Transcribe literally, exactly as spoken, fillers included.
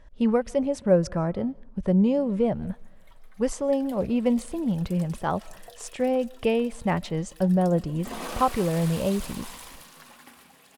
He works in his rose garden with a new vim, whistling or even singing to himself stray gay snatches of melodies popular in the eighties.